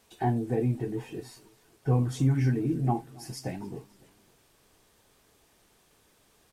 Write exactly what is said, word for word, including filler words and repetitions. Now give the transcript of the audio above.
and very delicious, though usually not sustainable.